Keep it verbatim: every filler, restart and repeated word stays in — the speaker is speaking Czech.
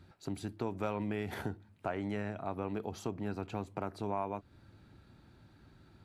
jsem si to velmi tajně a velmi osobně začal zpracovávat.